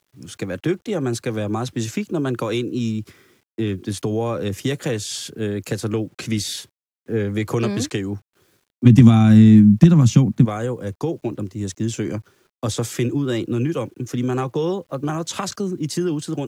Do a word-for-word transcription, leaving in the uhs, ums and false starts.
skal være dygtig, og man skal være meget specifik, når man går ind i øh, det store øh, fjerkræskatalog-quiz øh, ved kun at mm. beskrive. Men det, var, øh, det, der var sjovt, det var jo at gå rundt om de her skidesøer, og så finde ud af noget nyt om dem. Fordi man har jo gået, og man har jo trasket i tid og utid rundt